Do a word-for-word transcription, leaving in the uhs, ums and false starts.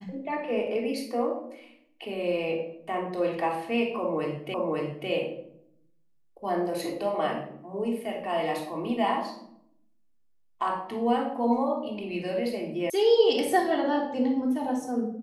Resulta que he visto que tanto el café como el té, como el té, cuando se toman muy cerca de las comidas, actúan como inhibidores del hierro. Sí, eso es verdad, tienes mucha razón.